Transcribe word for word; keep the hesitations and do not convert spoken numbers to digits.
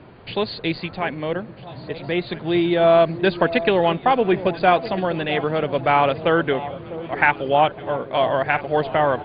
A C type motor. It's basically, um, this particular one probably puts out somewhere in the neighborhood of about a third to a, or half a watt or, or half a horsepower of